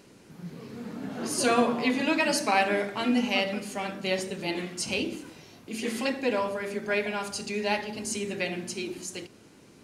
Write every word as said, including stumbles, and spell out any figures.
So if you look at a spider, on the head in front, there's the venom teeth. If you flip it over, if you're brave enough to do that, you can see the venom teeth stick